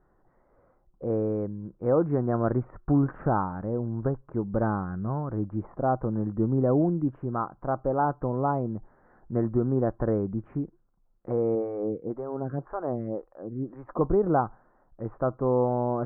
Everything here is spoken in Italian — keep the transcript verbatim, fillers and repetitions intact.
E, e oggi andiamo a rispulciare un vecchio brano registrato nel duemilaundici ma trapelato online nel duemilatredici, e, ed è una canzone, riscoprirla è stato